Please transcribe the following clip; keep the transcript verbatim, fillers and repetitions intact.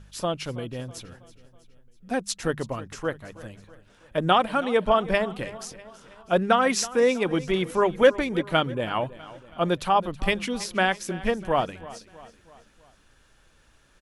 Sancho made answer, "That's trick upon trick, I think, and not honey upon pancakes. A nice thing it would be for a whipping to come now, on the top of pinches, smacks, and pin proddings."